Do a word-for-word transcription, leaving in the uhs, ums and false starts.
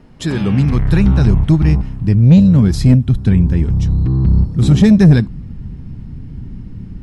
Del domingo treinta de octubre de mil novecientos treinta y ocho. Los oyentes de la